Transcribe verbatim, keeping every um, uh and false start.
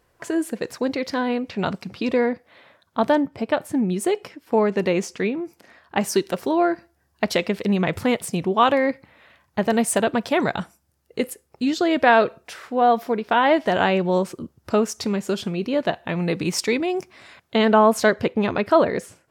If it's wintertime, turn on the computer. I'll then pick out some music for the day's stream. I sweep the floor. I check if any of my plants need water. And then I set up my camera. It's usually about twelve forty-five that I will post to my social media that I'm going to be streaming. And I'll start picking out my colors.